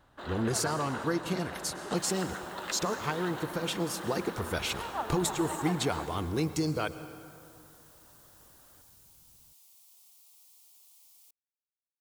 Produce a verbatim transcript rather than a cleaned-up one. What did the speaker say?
You'll miss out on great candidates like Sandra. Start hiring professionals like a professional. Post your free job on LinkedIn dot com.